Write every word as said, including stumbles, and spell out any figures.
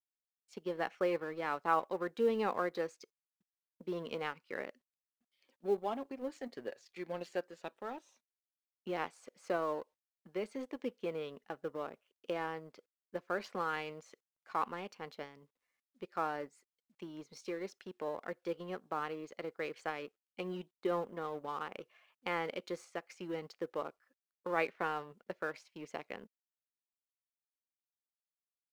to give that flavor, yeah, without overdoing it or just being inaccurate. Well, why don't we listen to this? Do you want to set this up for us? Yes. So this is the beginning of the book, and the first lines caught my attention because these mysterious people are digging up bodies at a gravesite, and you don't know why. And it just sucks you into the book right from the first few seconds.